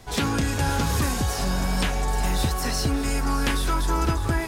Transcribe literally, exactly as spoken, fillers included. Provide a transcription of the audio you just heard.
终于到了飞走，也是在心里不愿说出的回